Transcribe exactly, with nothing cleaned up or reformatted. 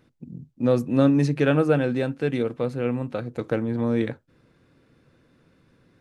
Nos, no, ni siquiera nos dan el día anterior para hacer el montaje, toca el mismo día.